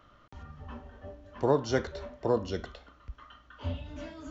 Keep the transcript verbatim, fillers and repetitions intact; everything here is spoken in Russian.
проджект проджект